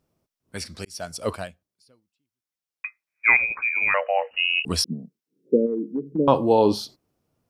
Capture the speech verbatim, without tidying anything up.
Makes complete sense. Okay. So this was